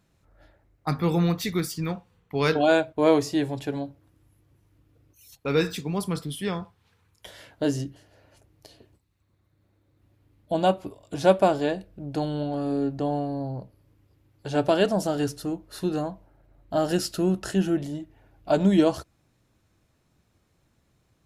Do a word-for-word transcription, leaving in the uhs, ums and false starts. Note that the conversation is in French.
Un peu romantique aussi, non? Pour elle. Ouais, ouais, aussi, éventuellement. Bah vas-y, tu commences, moi je te suis, hein. Vas-y. On app- J'apparais dans, euh, dans... J'apparais dans un resto, soudain. Un resto très joli, à New York.